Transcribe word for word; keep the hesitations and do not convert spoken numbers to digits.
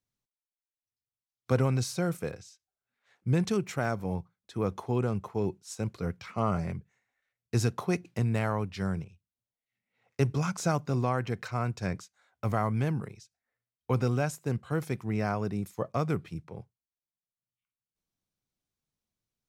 But on the surface, mental travel to a quote-unquote simpler time is a quick and narrow journey. It blocks out the larger context of our memories or the less than perfect reality for other people.